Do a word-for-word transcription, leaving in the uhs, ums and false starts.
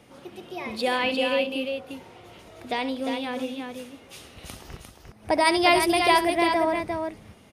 जा ही नहीं रही थी, पता नहीं क्यों नहीं आ रही थी, पता नहीं गाइस मैं क्या कर रहा था और